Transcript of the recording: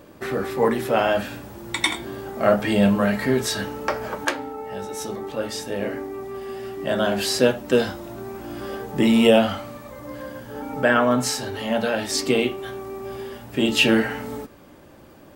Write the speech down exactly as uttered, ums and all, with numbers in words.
For forty-five R P M records, and has its little place there. And I've set the the uh, balance and anti-skate feature